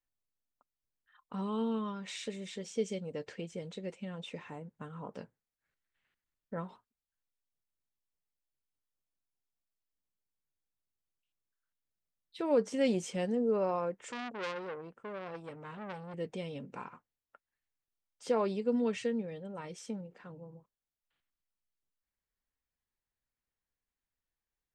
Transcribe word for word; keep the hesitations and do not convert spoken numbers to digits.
哦，是是是，谢谢你的推荐，这个听上去还蛮好的。然后，就我记得以前那个中国有一个也蛮文艺的电影吧，叫《一个陌生女人的来信》，你看过吗？